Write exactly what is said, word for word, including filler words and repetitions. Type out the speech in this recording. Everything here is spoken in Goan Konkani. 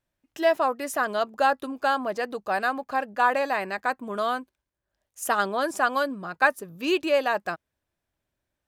कितले फावटीं सांगप गा तुमकां म्हज्या दुकानामुखार गाडे लायनाकात म्हणोन? सांगोन सांगोन म्हाकाच वीट येयला आतां.